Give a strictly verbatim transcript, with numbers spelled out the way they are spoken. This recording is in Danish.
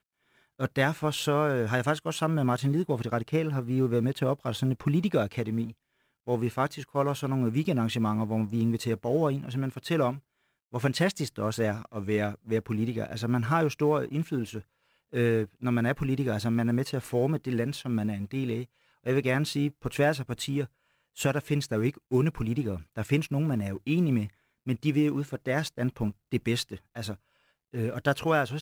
Og derfor så øh, har jeg faktisk også sammen med Martin Lidegaard fra De Radikale, har vi jo været med til at oprette sådan et politikerakademi, hvor vi faktisk holder sådan nogle weekendarrangementer, hvor vi inviterer borgere ind og simpelthen fortæller om, hvor fantastisk det også er at være, være politiker. Altså man har jo stor indflydelse, øh, når man er politiker. Altså man er med til at forme det land, som man er en del af. Og jeg vil gerne sige, på tværs af partier, så der findes der jo ikke onde politikere. Der findes nogen, man er jo enig med, men de vil ud fra deres standpunkt det bedste. Altså, øh, og der tror jeg altså